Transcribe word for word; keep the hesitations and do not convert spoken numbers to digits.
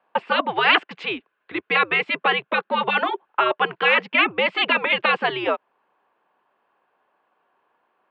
सब वयस्क छी, कृपया बेसी परिपक्व बनू आ अपन काज के बेसी गंभीरता से लिअ।